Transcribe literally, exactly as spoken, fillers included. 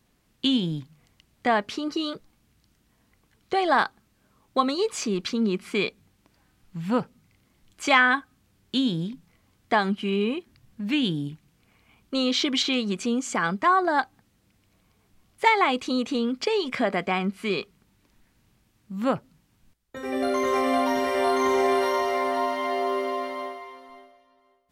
E 的拼音。对了，我们一起拼一次 V 加 E 等于 V。 你是不是已经想到了？再来听一听这一课的单字 V。